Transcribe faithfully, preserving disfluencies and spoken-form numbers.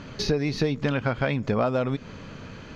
Se dice Iten el Jajaim, te va a dar vida.